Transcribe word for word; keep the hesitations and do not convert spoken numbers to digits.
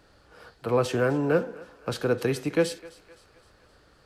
relacionant-ne les característiques